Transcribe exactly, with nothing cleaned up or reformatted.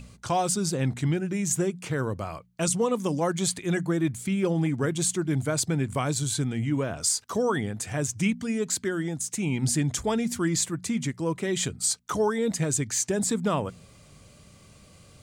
causes, and communities they care about. As one of the largest integrated fee-only registered investment advisors in the U S, Corient has deeply experienced teams in twenty-three strategic locations. Corient has extensive knowledge